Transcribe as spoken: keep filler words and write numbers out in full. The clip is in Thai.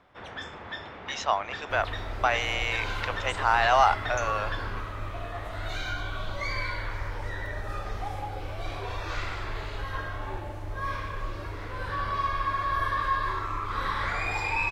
ปีสองนี่คือแบบไปเกือบท้ายๆแล้วอ่ะเออ